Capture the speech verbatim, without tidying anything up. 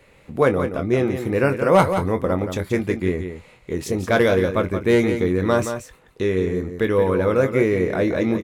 Bueno, bueno también, también generar trabajo, trabajo, ¿no? Para, para mucha gente que, que se encarga de la parte técnica y demás. Eh, pero la verdad que hay, hay